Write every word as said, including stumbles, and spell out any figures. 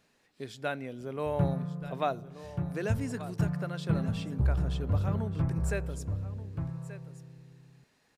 יש דניאל, זה לא חבל. ולהביא איזה קבוצה קטנה של אנשים ככה, שבחרנו בפינצטס.